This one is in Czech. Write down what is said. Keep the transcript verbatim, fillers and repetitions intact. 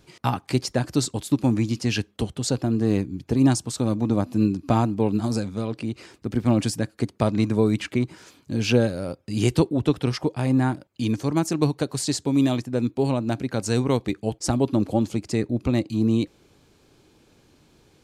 A keď takto s odstupom vidíte, že toto sa tam deje, trinásťposchodová budova, ten pád bol naozaj veľký, to pripomínalo, čo si tak, keď padli dvojičky, že je to útok trošku aj na informácie, lebo ako ste spomínali, teda ten pohľad napríklad z Európy o samotnom konflikte je úplne iný.